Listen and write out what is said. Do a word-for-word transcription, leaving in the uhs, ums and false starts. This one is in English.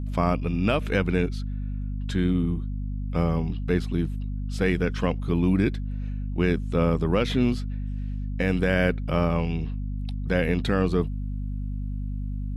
find enough evidence to um, basically say that Trump colluded with uh, the Russians, and that um, that in terms of